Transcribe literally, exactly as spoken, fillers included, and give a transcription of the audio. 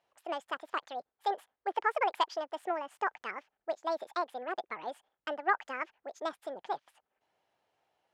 the most satisfactory, since, with the possible exception of the smaller stock dove, which lays its eggs in rabbit burrows, and the rock dove, which nests in the cliffs,